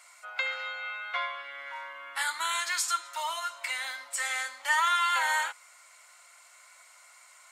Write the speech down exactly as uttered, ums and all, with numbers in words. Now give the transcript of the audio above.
Am I just a poor contender?